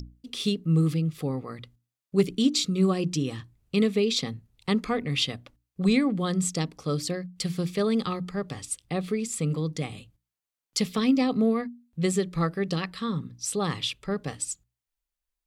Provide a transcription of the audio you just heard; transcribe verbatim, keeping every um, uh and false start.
keep moving forward. With each new idea, innovation, and partnership, we're one step closer to fulfilling our purpose every single day. To find out more, visit parker dot com slash purpose.